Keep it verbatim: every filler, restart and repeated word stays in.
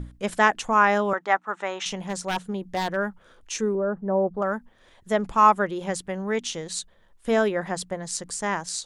if that trial or deprivation has left me better, truer, nobler, then poverty has been riches, failure has been a success.